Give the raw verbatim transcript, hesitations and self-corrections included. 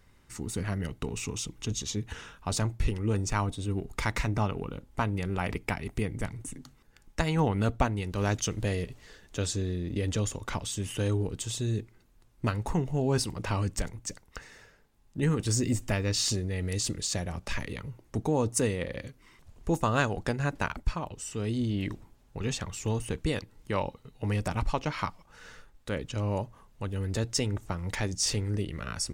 所以他没有多说什么，就只是好像评论一下，或者是我他看到了我的半年来的改变这样子。但因为我那半年都在准备就是研究所考试，所以我就是蛮困惑为什么他会这样讲，因为我就是一直待在室内，没什么晒到太阳。不过这也不妨碍我跟他打炮，所以我就想说随便，有我们有打到炮就好。对，就我们就进房开始清理嘛，什